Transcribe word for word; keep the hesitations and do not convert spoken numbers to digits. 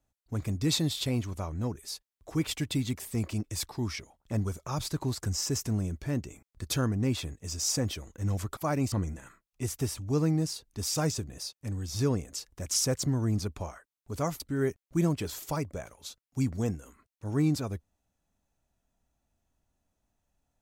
When conditions change without notice, quick strategic thinking is crucial. And with obstacles consistently impending, determination is essential in overcoming them. It's this willingness, decisiveness, and resilience that sets Marines apart. With our spirit, we don't just fight battles, we win them. Marines are the